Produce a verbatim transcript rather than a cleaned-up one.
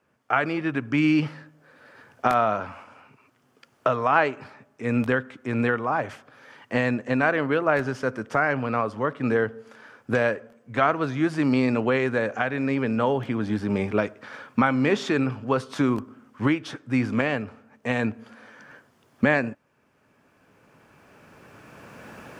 I needed to be uh, a light in their in their life. And and I didn't realize this at the time when I was working there, that God was using me in a way that I didn't even know he was using me. Like, my mission was to reach these men. And man,